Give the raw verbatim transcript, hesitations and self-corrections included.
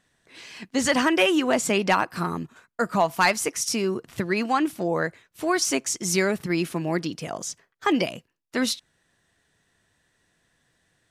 Visit Hyundai U S A dot com or call five six two, three one four, four six zero three for more details. Hyundai, there's...